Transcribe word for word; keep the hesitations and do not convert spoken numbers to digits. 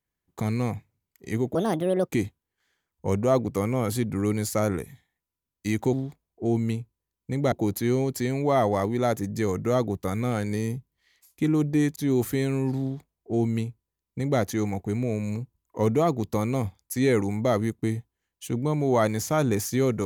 kan náà. Ìkòkò náà dúró lókè, ọ̀dọ́ àgùntàn náà sì dúró nísàlẹ̀. Ìkòkò omi nígbà tí ó ti ń wá àwáwí láti jẹ ọ̀dọ́ àgùntàn náà ní, kí ló dé tí o fi ń rú omi nígbà tí o mọ̀ pé mò ń mu? Ọ̀dọ́ àgùntàn náà tí ẹ̀rù ń bà wí pé, ṣùgbọ́n mo wà nísàlẹ̀ sí ọ̀dọ̀